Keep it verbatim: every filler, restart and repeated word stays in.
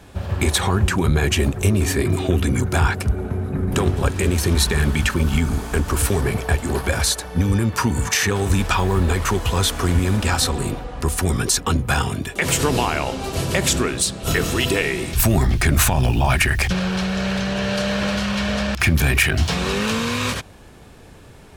It's hard to imagine anything holding you back. Don't let anything stand between you and performing at your best. New and improved Shell V-Power Nitro Plus Premium Gasoline. Performance unbound. Extra mile. Extras every day. Form can follow logic. Convention.